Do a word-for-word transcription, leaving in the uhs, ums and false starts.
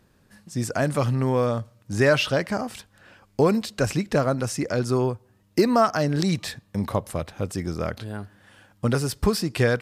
Sie ist einfach nur sehr schreckhaft. Und das liegt daran, dass sie also immer ein Lied im Kopf hat, hat sie gesagt. Ja. Und das ist Pussycat